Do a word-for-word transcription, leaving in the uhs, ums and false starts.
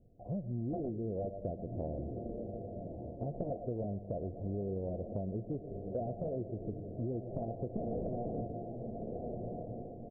I really, really like Chaka Khan. I thought the run set was really a lot of fun. It's just, yeah, I thought it was just a really classic.